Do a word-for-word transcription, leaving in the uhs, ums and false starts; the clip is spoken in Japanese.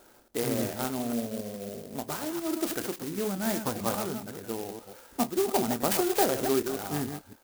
で、あのーまあ、場合によるとしかちょっと言いようがないこともあるんだけど、まあ、武道館はね場所自体が広いから、うん